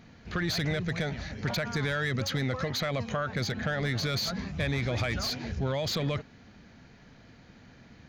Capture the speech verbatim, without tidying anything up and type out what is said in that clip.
Pretty significant protected area between the Koksijde Park as it currently exists and Eagle Heights. We're also looking